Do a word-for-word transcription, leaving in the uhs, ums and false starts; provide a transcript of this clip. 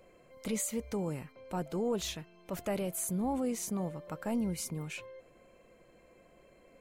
Тресвятое, подольше, повторять снова и снова, пока не уснешь.